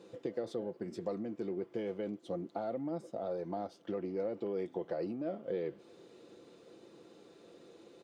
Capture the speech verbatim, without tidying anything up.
En este caso, principalmente lo que ustedes ven son armas, además clorhidrato de cocaína, eh,